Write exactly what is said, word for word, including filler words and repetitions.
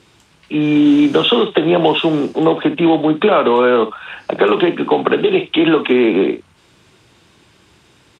Y nosotros teníamos un, un objetivo muy claro. ¿eh? Acá lo que hay que comprender es qué es lo que